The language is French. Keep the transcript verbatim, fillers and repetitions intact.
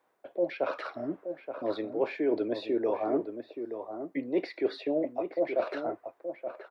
Pontchartrain, Pontchartrain, dans une brochure de Monsieur Lorrain, de Monsieur Lorrain, une excursion, une à, excursion Pontchartrain. à Pontchartrain.